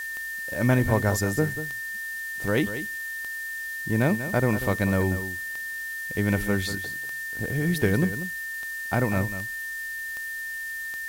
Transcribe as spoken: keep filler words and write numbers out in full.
How many podcasts is there? Three? You know? I don't fucking know. Even if there's... Who's doing them? I don't know.